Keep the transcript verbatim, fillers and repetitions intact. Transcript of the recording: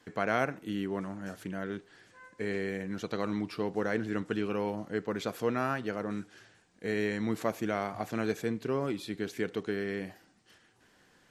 parar y bueno, al final eh, nos atacaron mucho por ahí, nos dieron peligro eh, por esa zona, llegaron eh, muy fácil a, a zonas de centro y sí que es cierto que